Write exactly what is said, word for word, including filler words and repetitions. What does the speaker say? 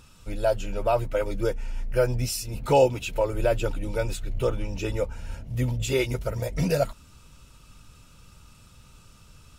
Villaggio di Nino Banfi, parliamo di due grandissimi comici, Paolo Villaggio anche di un grande scrittore, di un genio, di un genio per me della